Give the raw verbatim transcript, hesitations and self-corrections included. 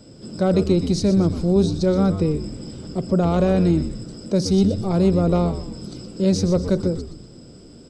कढ़ के किसी महफूज जगह ते अपड़ा रहे ने। तहसील आरे वाला इस वक्त